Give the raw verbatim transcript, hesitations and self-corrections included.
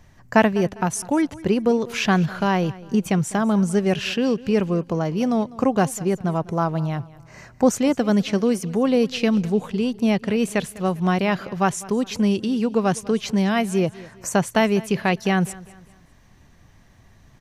Корвет «Аскольд» прибыл в Шанхай и тем самым завершил первую половину кругосветного плавания. После этого началось более чем двухлетнее крейсерство в морях Восточной и Юго-Восточной Азии в составе Тихоокеанского